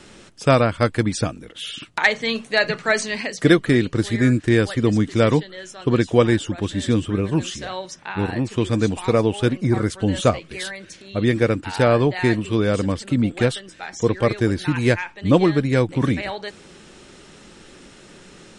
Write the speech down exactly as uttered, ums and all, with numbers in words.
Sarah Huckabee Sanders. Creo que el presidente ha sido muy claro sobre cuál es su posición sobre Rusia. Los rusos han demostrado ser irresponsables. Habían garantizado que el uso de armas químicas por parte de Siria no volvería a ocurrir.